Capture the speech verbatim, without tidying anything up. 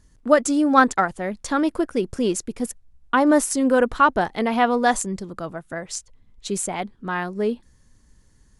What do you want, Arthur? Tell me quickly, please, because I must soon go to Papa, and I have a lesson to look over first, she said, mildly.